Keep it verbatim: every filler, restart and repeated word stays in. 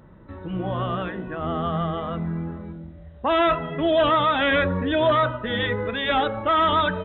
Moja, a tua é tua tigre ataque.